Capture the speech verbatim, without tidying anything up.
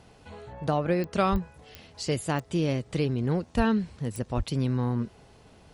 Dobro jutro, šest sati je tri minuta, započinjemo